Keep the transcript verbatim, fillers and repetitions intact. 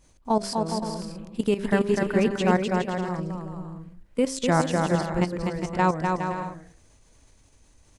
Also, he gave Hermes a great charge of wine. This charge was Pandora's dower.